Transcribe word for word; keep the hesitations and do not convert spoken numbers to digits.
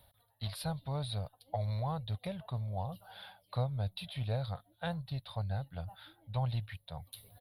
Il s'impose en moins de quelques mois comme titulaire indétrônable dans les buts.